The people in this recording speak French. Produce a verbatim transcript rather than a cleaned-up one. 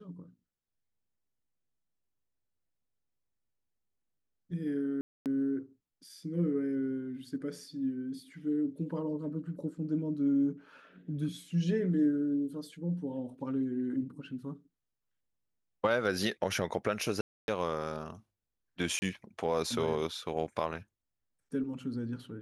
quoi. Et euh, sinon, euh, ouais, euh, je sais pas si, euh, si tu veux qu'on parle encore un peu plus profondément de, de ce sujet, mais euh, enfin, si tu veux, on pourra en reparler une prochaine fois. Ouais, vas-y. Oh, j'ai encore plein de choses à dire euh, dessus. On pourra se, Ouais, se reparler. tellement de choses à dire sur les